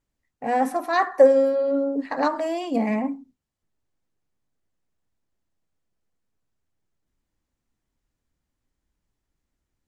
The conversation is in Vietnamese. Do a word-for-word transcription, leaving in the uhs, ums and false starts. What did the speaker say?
À, xuất phát từ Hạ Long đi nhỉ.